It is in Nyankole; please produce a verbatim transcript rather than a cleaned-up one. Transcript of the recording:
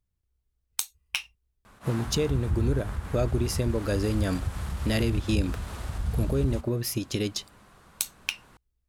Omuceeri nigunura waguriisa emboga z'enyama nari ebihimba kwonka oine kuba obisiikire gye.